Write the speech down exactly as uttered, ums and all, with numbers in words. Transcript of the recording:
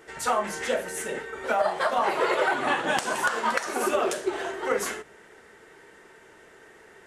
Thomas Jefferson, founding father. Yes, sir. First